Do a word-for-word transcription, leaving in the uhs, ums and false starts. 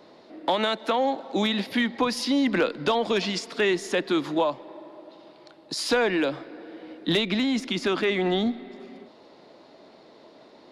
En un temps où il fut possible d'enregistrer cette voix, seule l'Église qui se réunit